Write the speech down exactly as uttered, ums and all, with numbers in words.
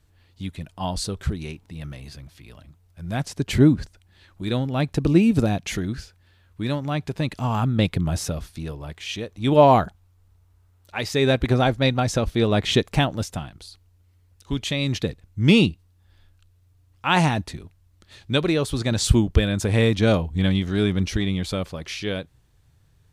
you can also create the amazing feeling. And that's the truth. We don't like to believe that truth. We don't like to think, oh, I'm making myself feel like shit. You are. I say that because I've made myself feel like shit countless times. Who changed it? Me. I had to. Nobody else was going to swoop in and say, hey, Joe, you know, you've really been treating yourself like shit.